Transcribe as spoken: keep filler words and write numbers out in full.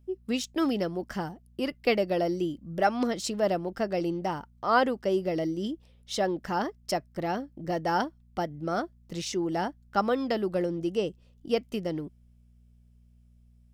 ವಿಷ್ಣುವಿನ ಮುಖ ಇರ್ಕೆಡೆಗಳಲ್ಲಿ ಬ್ರಹ್ಮ ಶಿವರ ಮುಖಗಳಿಂದ ಆರು ಕೈಗಳಲ್ಲಿ ಶಂಖ ಚಕ್ರ ಗದಾ ಪದ್ಮ ತ್ರಿಶೂಲ ಕಮಂಡಲುಗಳೊಂದಿಗೆ ಎತ್ತಿದನು